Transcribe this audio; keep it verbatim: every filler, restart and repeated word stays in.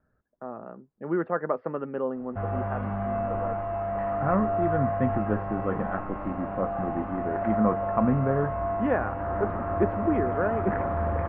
Um, and we were talking about some of the middling ones that we haven't seen so far. I don't even think of this as like an Apple T V Plus movie either, even though it's coming there. Yeah, it's, it's weird, right?